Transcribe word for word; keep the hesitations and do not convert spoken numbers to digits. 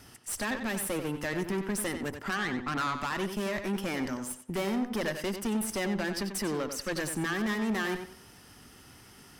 Start by saving thirty-three percent with Prime on our body care and candles. Then get a fifteen stem bunch of tulips for just nine ninety-nine.